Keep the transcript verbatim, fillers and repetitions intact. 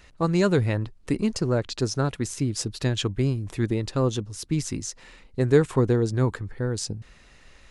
On the other hand, the intellect does not receive substantial being through the intelligible species, and therefore there is no comparison.